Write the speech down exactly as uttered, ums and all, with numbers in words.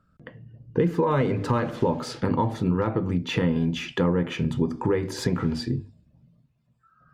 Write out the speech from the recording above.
They fly in tight flocks and often rapidly change directions with great synchronicity.